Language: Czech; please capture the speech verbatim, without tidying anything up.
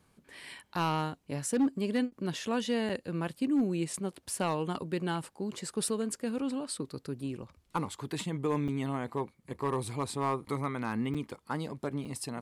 A já jsem někde našla, že Martinů ji snad psal na objednávku Československého rozhlasu toto dílo. Ano, skutečně bylo míněno jako, jako rozhlasová, to znamená, není to ani operní inscenace,